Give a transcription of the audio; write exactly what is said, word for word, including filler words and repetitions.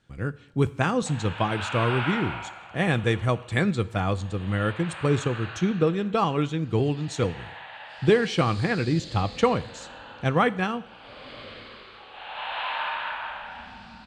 winner with thousands of five-star reviews, and they've helped tens of thousands of Americans place over two billion dollars in gold and silver. They're Sean Hannity's top choice. And right now,